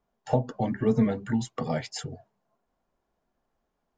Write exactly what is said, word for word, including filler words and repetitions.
Pop- und Rhythm-and-Blues-Bereich zu.